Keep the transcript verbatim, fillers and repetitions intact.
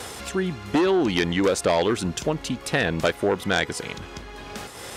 three billion U S dollars in twenty ten by Forbes magazine.